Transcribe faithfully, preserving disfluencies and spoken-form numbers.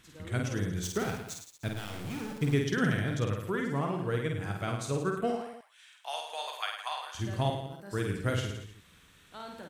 country in distress, and now you can get your hands on a free Ronald Reagan half-ounce silver coin. All qualified callers who call rated precious